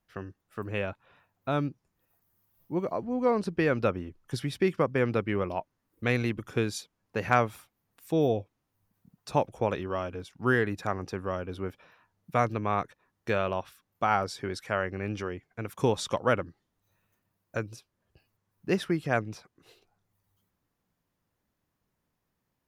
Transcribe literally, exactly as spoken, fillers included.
from from here. Um, we'll we'll go on to B M W because we speak about B M W a lot, mainly because they have four top quality riders, really talented riders with Van der Mark, Gerloff, Baz, who is carrying an injury, and of course Scott Reddam. And this weekend,